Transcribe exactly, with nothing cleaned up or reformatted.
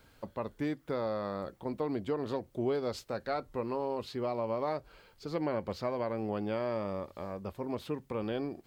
El partit eh, contra el Migjorn és el cuer destacat, però no s'hi va a la badar. La setmana passada varen guanyar eh, de forma sorprenent